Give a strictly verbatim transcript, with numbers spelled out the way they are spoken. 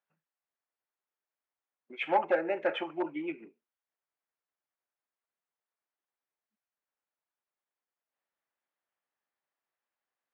مش ممتع إن أنت تشوف برج إيفل.